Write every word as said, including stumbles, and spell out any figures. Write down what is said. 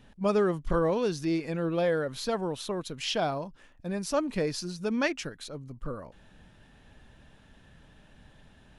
Mother of pearl is the inner layer of several sorts of shell, and in some cases the matrix of the pearl.